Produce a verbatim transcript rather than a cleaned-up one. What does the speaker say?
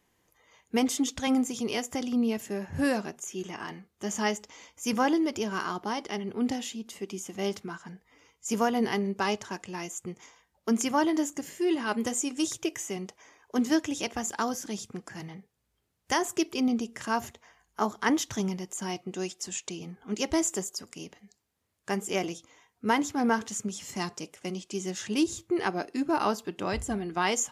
Menschen strengen sich in erster Linie für höhere Ziele an. Das heißt, sie wollen mit ihrer Arbeit einen Unterschied für diese Welt machen. Sie wollen einen Beitrag leisten und sie wollen das Gefühl haben, dass sie wichtig sind und wirklich etwas ausrichten können. Das gibt ihnen die Kraft, auch anstrengende Zeiten durchzustehen und ihr Bestes zu geben. Ganz ehrlich, manchmal macht es mich fertig, wenn ich diese schlichten, aber überaus bedeutsamen Weisheiten